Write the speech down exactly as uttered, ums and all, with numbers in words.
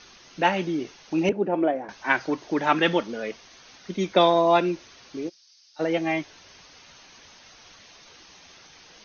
ได้ดิมึงให้กูทำอะไรอ่ะอ่ะกูกูทำได้หมดเลยพิธีกรหรืออะไรยังไง